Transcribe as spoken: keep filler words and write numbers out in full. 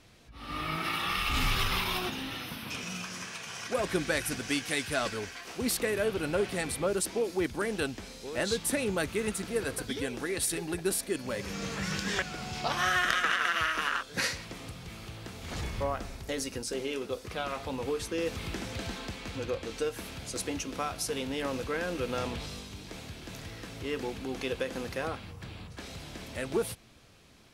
Welcome back to the B K Car Build. We skate over to No Camps Motorsport where Brendan and the team are getting together to begin reassembling the skid wagon. Right, as you can see here, we've got the car up on the hoist there. We've got the diff suspension part sitting there on the ground, and um, yeah, we'll, we'll get it back in the car. And with